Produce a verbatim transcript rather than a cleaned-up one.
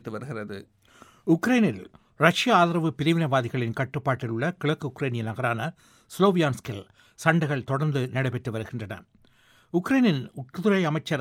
வருகிறது. உக்ரைனில் ரஷ்ய ஆதரவு பிரிவினைவாதிகளின் கட்டுப்பாட்டில் உள்ள கிழக்கு உக்ரைனிய நகரான ஸ்லோவியான்ஸ்கில் சண்டைகள் தொடர்ந்து நடைபெற்று வருகின்றன. உக்ரைனின் உள்துறை அமைச்சர்